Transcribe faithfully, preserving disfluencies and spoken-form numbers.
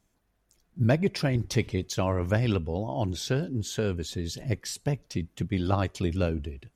Megatrain tickets are available on certain services expected to be lightly loaded.